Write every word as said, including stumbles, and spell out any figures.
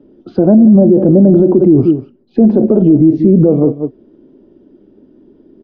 seran immediatament executius, sense perjudici dels recursos.